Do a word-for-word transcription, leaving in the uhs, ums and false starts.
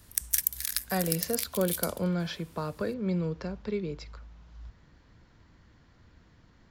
алиса сколько у нашей папы минута приветик